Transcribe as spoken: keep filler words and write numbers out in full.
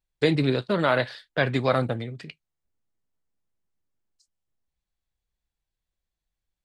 venti minuti a tornare, perdi quaranta minuti.